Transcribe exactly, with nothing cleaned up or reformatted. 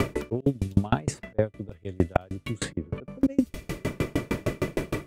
Estou mais perto da realidade possível. Eu também